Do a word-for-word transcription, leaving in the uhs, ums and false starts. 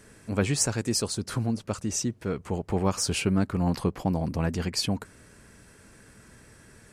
On va juste s'arrêter sur ce tout le monde participe pour, pour voir ce chemin que l'on entreprend dans, dans la direction que